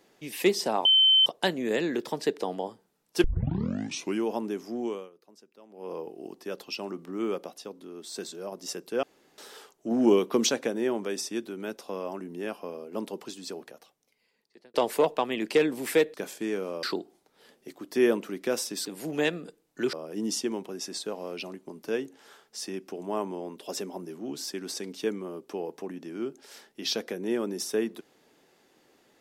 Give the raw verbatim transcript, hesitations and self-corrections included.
Il fait sa rencontre annuelle le trente septembre. Soyez au rendez-vous le trente septembre au Théâtre Jean Le Bleu à partir de seize heures à dix-sept heures, où, comme chaque année, on va essayer de mettre en lumière l'entreprise du zéro quatre. C'est un temps fort parmi lequel vous faites café euh, chaud. Écoutez, en tous les cas, c'est vous-même le euh, initié mon prédécesseur Jean-Luc Monteil. C'est pour moi mon troisième rendez-vous, c'est le cinquième pour, pour l'U D E. Et chaque année, on essaye de